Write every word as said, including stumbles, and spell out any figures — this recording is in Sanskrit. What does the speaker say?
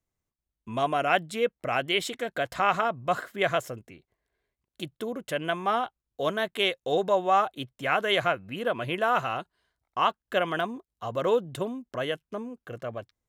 मम राज्ये प्रादेशिककथाः बह्व्यः सन्ति, कित्तूरु चेन्नम्मा, ओनके ओबव्वा इत्यादयः वीरमहिलाः आक्रमणम् अवरोद्धुं प्रयत्नं कृतवत्यः।